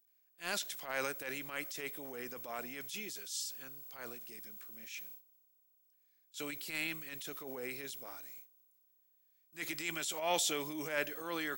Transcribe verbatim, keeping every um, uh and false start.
asked Pilate that he might take away the body of Jesus, and Pilate gave him permission. So he came and took away his body. Nicodemus also, who had earlier